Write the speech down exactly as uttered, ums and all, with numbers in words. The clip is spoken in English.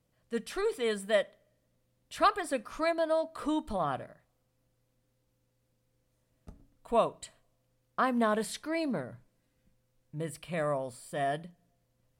The truth is that Trump is a criminal coup plotter. Quote, "I'm not a screamer," Miz Carroll said.